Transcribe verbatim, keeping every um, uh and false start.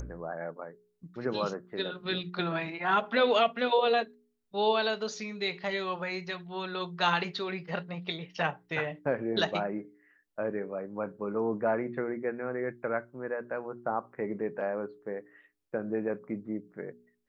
निभाया भाई, मुझे बहुत अच्छी बिल्कुल लगती है। बिल्कुल भाई, आपने आपने वो वाला वो वाला तो सीन देखा ही होगा भाई, जब वो लोग गाड़ी चोरी करने के लिए जाते हैं। अरे लाइक भाई, अरे भाई मत बोलो, वो गाड़ी चोरी करने वाले के ट्रक में रहता है, वो सांप फेंक देता है उस पे, संजय दत्त की जीप पे।